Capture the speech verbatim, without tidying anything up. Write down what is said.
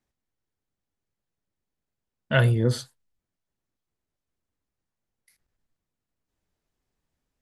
Ay, Dios.